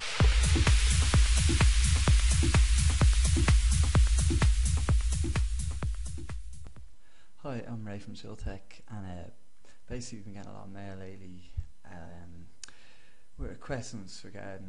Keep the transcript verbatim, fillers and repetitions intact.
Hi, I'm Ray from Zultech, and uh, basically we've been getting a lot of mail lately um, with questions regarding